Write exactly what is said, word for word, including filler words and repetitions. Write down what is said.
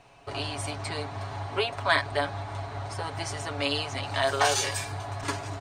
Easy to replant them. So this is amazing. I love it.